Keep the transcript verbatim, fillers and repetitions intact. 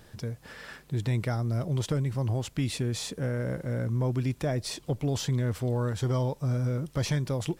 Dus denk aan uh, ondersteuning van hospices, uh, uh, mobiliteitsoplossingen voor zowel uh, patiënten als